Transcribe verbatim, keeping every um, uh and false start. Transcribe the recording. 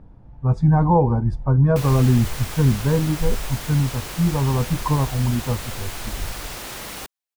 La sinagoga, risparmiata dalle distruzioni belliche, fu tenuta attiva dalla piccola comunità superstite.